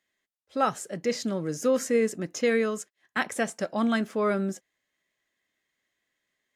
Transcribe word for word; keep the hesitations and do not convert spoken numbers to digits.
plus additional resources, materials, access to online forums,